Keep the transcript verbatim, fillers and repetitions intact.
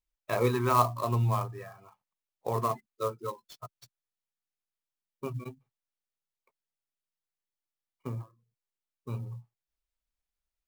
Ya öyle bir anım vardı yani. Oradan dört yol çıkarttım. Hı hı. Hı. Hı hı.